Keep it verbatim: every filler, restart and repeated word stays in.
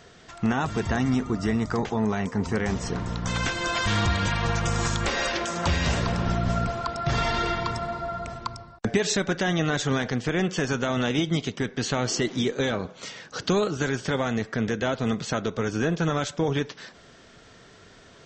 на пытанні удзельнікаў онлайн-канферэнцыі. Першае пытанне нашай онлайн-канферэнцыі задаў наведнік, які адпісаўся І Л. Хто з зарэгістраваных кандыдатаў на пасаду прэзідэнта, на ваш погляд,